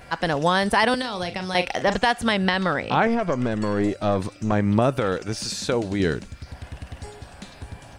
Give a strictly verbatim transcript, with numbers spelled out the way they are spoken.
happen at once. I don't know. Like, I'm like, but that's my memory. I have a memory of my mother. This is so weird.